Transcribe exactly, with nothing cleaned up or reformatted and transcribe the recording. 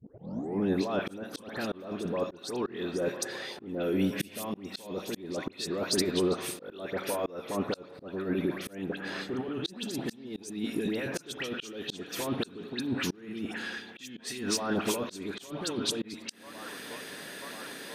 in life, and that's what I kind of loved about the story is that, you know, he found his father figure, like you said, Rusty was a, like a father, Franco, like a really good friend. But what was interesting to me is that he, that he had such a close relation with Franco, but didn't really choose his line of philosophy, because Franco was basically